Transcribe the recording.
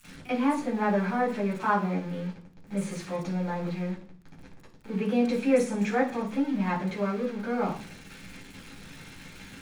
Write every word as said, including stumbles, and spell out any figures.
It has been rather hard for your father and me, Missus Fulton reminded her. We began to fear some dreadful thing had happened to our little girl.